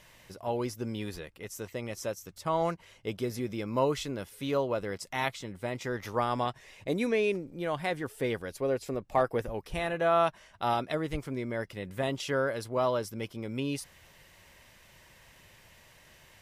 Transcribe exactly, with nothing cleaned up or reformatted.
is always the music. It's the thing that sets the tone. It gives you the emotion, the feel, whether it's action, adventure, drama. And you may, you know, have your favorites, whether it's from the park with O Canada, um, everything from the American Adventure, as well as the Making of Me.